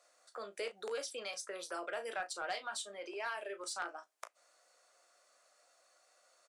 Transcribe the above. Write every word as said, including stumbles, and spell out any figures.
Conté dues finestres d'obra de rajola i maçoneria arrebossada.